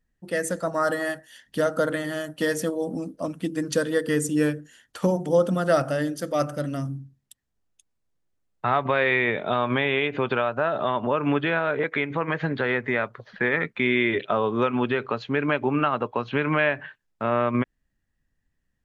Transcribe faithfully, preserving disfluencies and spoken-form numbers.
कैसे कमा रहे हैं, क्या कर रहे हैं, कैसे वो उन, उनकी दिनचर्या कैसी है। तो बहुत मजा आता है इनसे बात करना। हाँ भाई, अ, मैं यही सोच रहा था। अ, और मुझे अ, एक इन्फॉर्मेशन चाहिए थी आपसे कि अगर मुझे कश्मीर में घूमना हो तो कश्मीर में अ,